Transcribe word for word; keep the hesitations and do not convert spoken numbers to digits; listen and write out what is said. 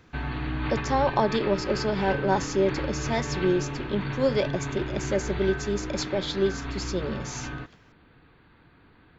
A town audit was also held last year to assess ways to improve the estate accessibility, especially to seniors.